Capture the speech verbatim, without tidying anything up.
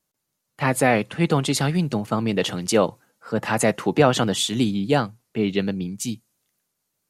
他在推动这项运动方面的成就和他在图表上的实力一样被人们铭记。